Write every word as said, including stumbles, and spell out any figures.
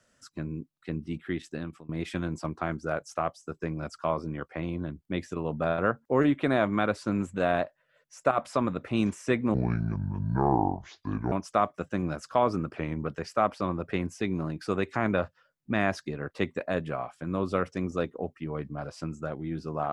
can can decrease the inflammation, and sometimes that stops the thing that's causing your pain and makes it a little better. Or you can have medicines that stop some of the pain signaling in the nerves. They don't stop the thing that's causing the pain, but they stop some of the pain signaling, so they kind of mask it or take the edge off. And those are things like opioid medicines that we use a lot.